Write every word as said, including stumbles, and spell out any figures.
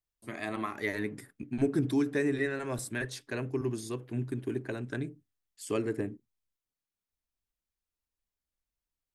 انا مع يعني ممكن تقول تاني ليه انا ما سمعتش الكلام كله بالظبط؟ ممكن تقول الكلام تاني، السؤال ده تاني.